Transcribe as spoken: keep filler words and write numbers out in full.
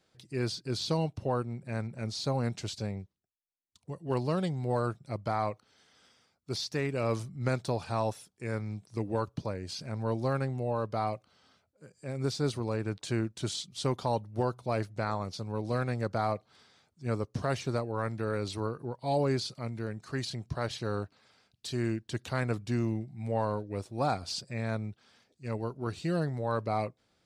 is is so important and, and so interesting. We're learning more about the state of mental health in the workplace, and we're learning more about, and this is related to, to so-called work-life balance, and we're learning about, you know, the pressure that we're under is we're we're always under increasing pressure to to kind of do more with less. And, you know, we're we're hearing more about